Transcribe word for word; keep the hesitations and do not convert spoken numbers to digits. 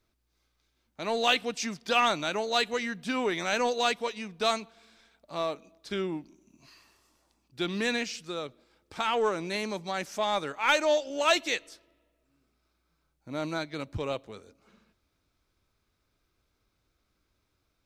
I don't like what you've done. I don't like what you're doing. And I don't like what you've done uh, to diminish the power and name of my Father. I don't like it. And I'm not going to put up with it.